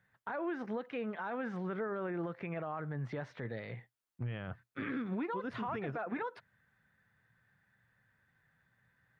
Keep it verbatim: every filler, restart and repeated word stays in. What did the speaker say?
I was looking. I was literally looking at Ottomans yesterday. Yeah. we don't well, talk about. Is, we don't.